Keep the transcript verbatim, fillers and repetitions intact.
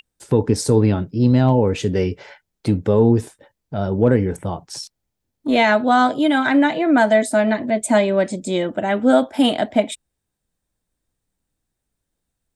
focus solely on email, or should they do both? Uh, what are your thoughts? Yeah, well, you know, I'm not your mother, so I'm not going to tell you what to do, but I will paint a picture